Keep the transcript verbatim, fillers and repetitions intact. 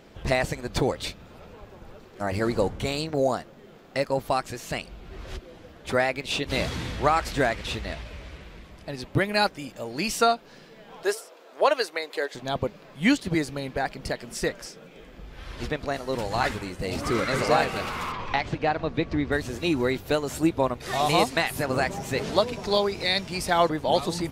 passing the torch. All right, here we go. Game one. Echo Fox is Saint. Dragon Chanel. Rocks Dragon Chanel. And he's bringing out the Elisa. This one of his main characters now, but used to be his main back in Tekken six. He's been playing a little Elijah these days, too. And there's exactly. Elijah actually got him a victory versus Knee where he fell asleep on him uh-huh. in his match. That was actually sick. Lucky Chloe and Geese Howard, we've also seen